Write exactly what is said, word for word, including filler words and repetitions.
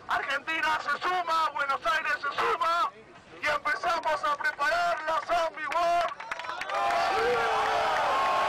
Argentina se suma, Buenos Aires se suma y empezamos a preparar la Zombie World.